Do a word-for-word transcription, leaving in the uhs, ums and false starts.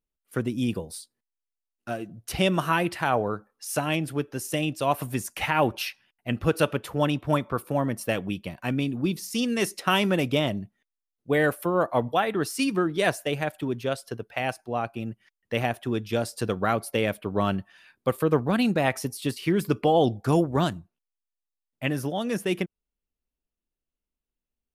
for the Eagles. Uh, Tim Hightower signs with the Saints off of his couch and puts up a twenty-point performance that weekend. I mean, we've seen this time and again where for a wide receiver, yes, they have to adjust to the pass blocking. They have to adjust to the routes they have to run. But for the running backs, it's just, here's the ball, go run. And as long as they can